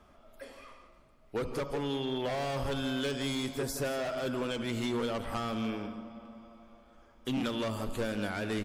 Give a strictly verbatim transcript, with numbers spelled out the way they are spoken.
واتقوا الله الذي تساءلون به والأرحام إن الله كان عليكم